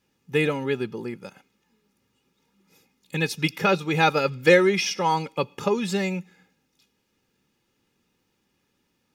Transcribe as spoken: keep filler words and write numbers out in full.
they don't really believe that. And it's because we have a very strong opposing